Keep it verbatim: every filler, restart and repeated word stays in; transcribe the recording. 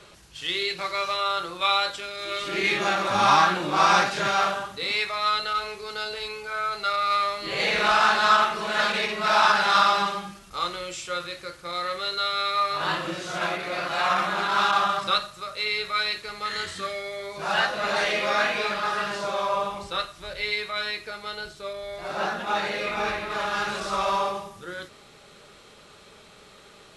Shri Bhagavan Uvacha Shri Bhagavan Uvacha Devanam Gunalinganam Devanam Gunalinganam Anushravika Karmanam Anushravika Karmanam Sattva Evaika Manaso Sattva Evaika Manaso Sattva Evaika Manaso Sattva Evaika Manaso